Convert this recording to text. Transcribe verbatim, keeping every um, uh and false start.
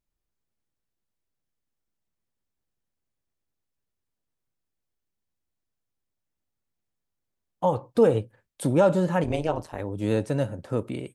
哦，对，主要就是它里面药材，我觉得真的很特别，